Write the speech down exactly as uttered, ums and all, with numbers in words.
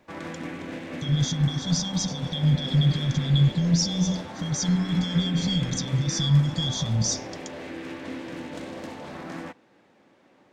Commissioned officers have done technical training courses for simultaneous fields at the same locations.